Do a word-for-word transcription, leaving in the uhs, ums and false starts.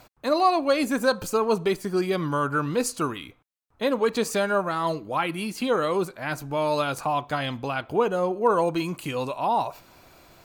In a lot of ways, this episode was basically a murder mystery, in which it centered around why these heroes, as well as Hawkeye and Black Widow, were all being killed off.